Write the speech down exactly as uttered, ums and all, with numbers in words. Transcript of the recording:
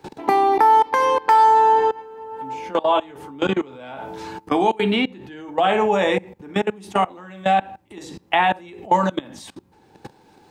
I'm sure a lot of you are familiar with that. But what we need to do right away, the minute we start learning that, is add the ornaments.